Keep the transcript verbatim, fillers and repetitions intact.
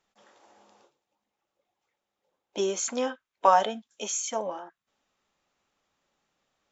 песня парень из села